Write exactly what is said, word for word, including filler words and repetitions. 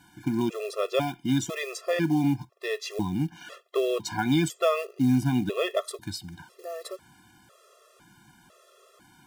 근로종사자 예술인 사회보험 확대 지원, 또 장애수당 인상 등을 약속했습니다. 네, 저...